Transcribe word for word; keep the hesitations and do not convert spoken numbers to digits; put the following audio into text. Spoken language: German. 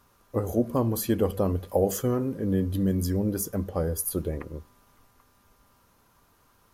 Europa muss jedoch damit aufhören, in den Dimensionen des Empires zu denken.